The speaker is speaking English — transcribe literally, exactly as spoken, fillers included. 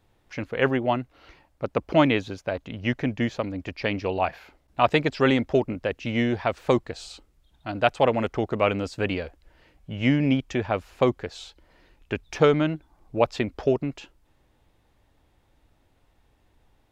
option for everyone, but the point is, is that you can do something to change your life. Now, I think it's really important that you have focus, and that's what I want to talk about in this video. You need to have focus. Determine what's important